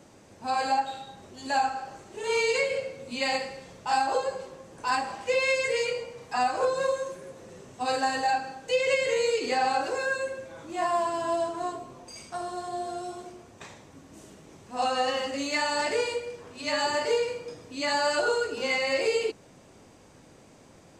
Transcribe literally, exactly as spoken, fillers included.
هلا لا ري يك أو أتيري أو هلا لا تيري يا يا أو هلا ياري ياري يا